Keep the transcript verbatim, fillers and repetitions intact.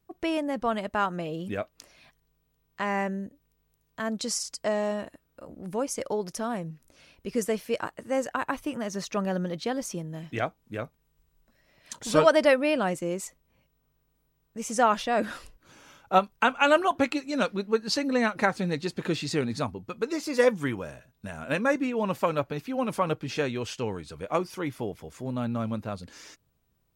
be in their bonnet about me. Yep. Um, and just uh, voice it all the time because they feel there's. I, I think there's a strong element of jealousy in there. Yeah, yeah. So but what they don't realise is this is our show. Um, and, and I'm not picking, you know, we're, we're singling out Catherine there just because she's here an example. But but this is everywhere now. And maybe you want to phone up, and if you want to phone up and share your stories of it, oh three four four, four nine nine, one thousand.